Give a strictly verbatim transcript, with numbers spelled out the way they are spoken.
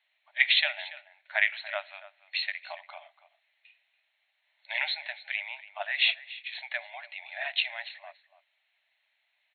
excelent, care ilustrează biserica locală. Noi nu suntem primii aleși, ci suntem ultimii, aia cei mai slabi.